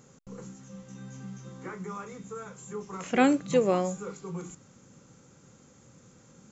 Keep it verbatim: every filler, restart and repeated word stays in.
frank duval